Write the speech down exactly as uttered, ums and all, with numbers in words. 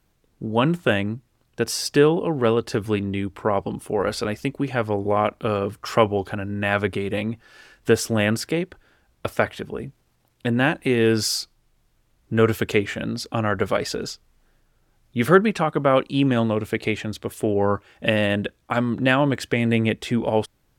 One thing that's still a relatively new problem for us, and I think we have a lot of trouble kind of navigating this landscape effectively, and that is notifications on our devices. You've heard me talk about email notifications before, and I'm now I'm expanding it to all